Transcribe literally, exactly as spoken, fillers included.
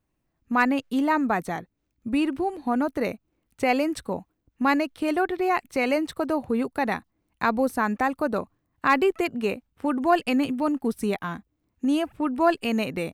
ᱢᱟᱱᱮ ᱤᱞᱟᱢ ᱵᱟᱡᱟᱨ, ᱵᱤᱨᱵᱷᱩᱢ ᱦᱚᱱᱚᱛ ᱨᱮ ᱪᱮᱞᱮᱧᱡᱽ ᱠᱚ, ᱢᱟᱱᱮ ᱠᱷᱮᱞᱚᱸᱰ ᱨᱮᱭᱟᱜ ᱪᱮᱞᱮᱧᱡᱽ ᱠᱚᱫᱚ ᱦᱩᱭᱩᱜ ᱠᱟᱱᱟ ᱟᱵᱚ ᱥᱟᱱᱛᱟᱲ ᱠᱚᱫᱚ ᱟᱹᱰᱤ ᱛᱮᱫ ᱜᱮ ᱯᱷᱩᱴᱵᱚᱞ ᱮᱱᱮᱡ ᱵᱚᱱ ᱠᱩᱥᱤᱭᱟᱜᱼᱟ᱾ ᱱᱤᱭᱟᱹ ᱯᱷᱩᱴᱵᱚᱞ ᱮᱱᱮᱡ ᱨᱮ